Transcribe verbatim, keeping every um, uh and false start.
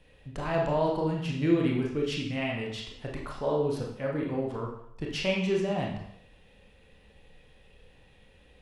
diabolical ingenuity with which he managed, at the close of every over, to change his end.